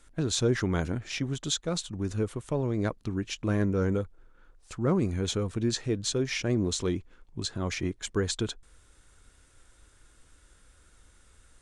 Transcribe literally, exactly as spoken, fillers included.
As a social matter, she was disgusted with her for following up the rich landowner. Throwing herself at his head so shamelessly was how she expressed it.